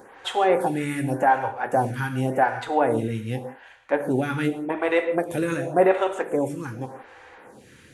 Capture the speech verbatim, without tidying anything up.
ช่วยคะแนนอาจารย์บอกอาจารย์พานี้อาจารย์ช่วยอะไรอย่างเงี้ยก็คือว่าไม่ไม่ไม่ได้เขาเรียกอะไรไม่ได้เพิ่มสเกลข้างหลัง